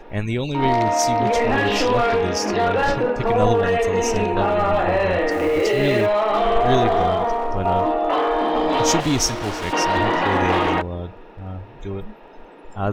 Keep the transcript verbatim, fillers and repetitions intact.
And the only way we would see which one is selected is to pick another one that's on the same level and go back to it. It's really, really bugged, but uh, it should be a simple fix, and hopefully they will uh, uh, do it.